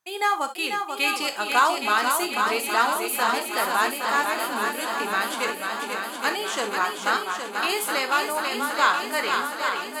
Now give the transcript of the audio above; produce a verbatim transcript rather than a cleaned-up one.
તેના વકીલ કે જે અગાઉ માનસિક બ્રેકડાઉન સહન કરવાને કારણે નિવૃત્તિમાં છે અને શરૂઆતમાં કેસ લેવાનો ઇનકાર કરે